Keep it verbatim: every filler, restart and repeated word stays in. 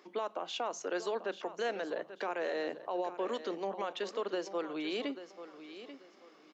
întâmplat așa, să rezolve problemele care au apărut în urma acestor dezvăluiri,